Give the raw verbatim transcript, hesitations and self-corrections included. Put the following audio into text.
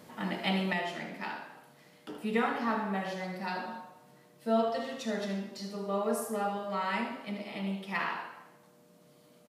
on any measuring cup. If you don't have a measuring cup, fill up the detergent to the lowest level line in any cap.